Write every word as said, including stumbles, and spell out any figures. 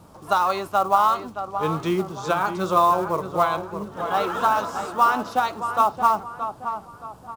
That is that one? Indeed, that is all but when. Like that swan-shaped stopper.